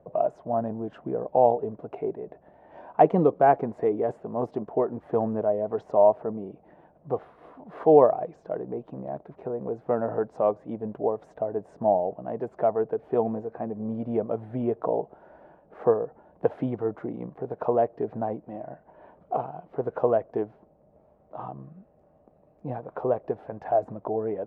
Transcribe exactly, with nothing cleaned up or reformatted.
of us, one in which we are all implicated. I can look back and say, yes, the most important film that I ever saw for me before I started making The Act of Killing was Werner Herzog's Even Dwarfs Started Small, when I discovered that film is a kind of medium, a vehicle for the fever dream, for the collective nightmare, uh, for the collective, um, yeah, the collective phantasmagoria.